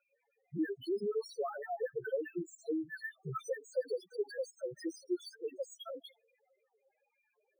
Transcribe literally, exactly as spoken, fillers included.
Wir gehen zu einer der bedeutendsten und letztendlich protestantistischsten Zeit.